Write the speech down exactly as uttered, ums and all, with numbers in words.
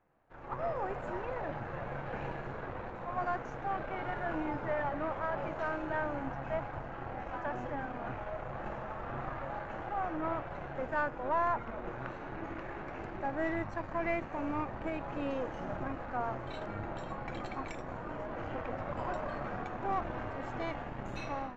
Oh, it's new. 友達とケーレブンミューゼアのアーティザンラウンジでお茶してます。今日のデザートはダブルチョコレートのケーキ、なんかあとそしてスコーン。